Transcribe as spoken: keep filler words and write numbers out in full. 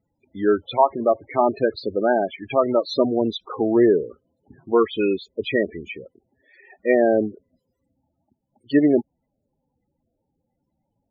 you're talking about the context of the match. You're talking about someone's career versus a championship. And giving them